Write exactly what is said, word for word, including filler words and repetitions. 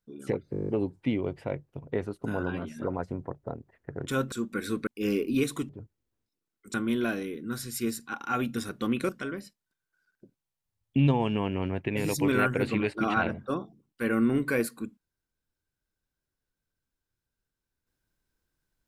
ser productivo, exacto. Eso es como lo Ah, más, lo ya. más importante, creo yo. Shot, súper, súper. Eh, y he escuchado Yo- también la de, no sé si es Há- Hábitos Atómicos, tal vez. No, no, no, no he tenido Ese la sí me lo oportunidad, han pero sí lo he recomendado escuchado. harto, pero nunca he escuchado